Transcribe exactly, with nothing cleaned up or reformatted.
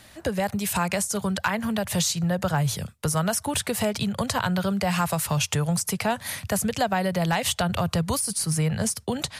bewerten die Fahrgäste rund hundert verschiedene Bereiche. Besonders gut gefällt ihnen unter anderem der H V V-Störungsticker, dass mittlerweile der Live-Standort der Busse zu sehen ist und